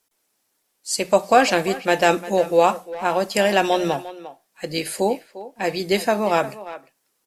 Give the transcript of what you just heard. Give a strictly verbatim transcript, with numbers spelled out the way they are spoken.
C'est pourquoi j'invite Madame Auroi à retirer l'amendement ; à défaut, avis défavorable.